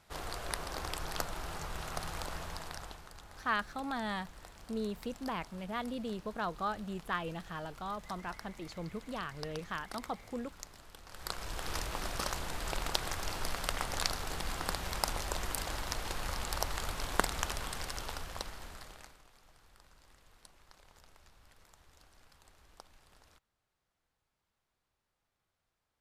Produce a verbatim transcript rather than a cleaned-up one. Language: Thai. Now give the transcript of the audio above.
ค่ะเข้ามามีฟีดแบ็กในด้านที่ดีพวกเราก็ดีใจนะคะแล้วก็พร้อมรับคำติชมทุกอย่างเลยค่ะต้องขอบคุณลูก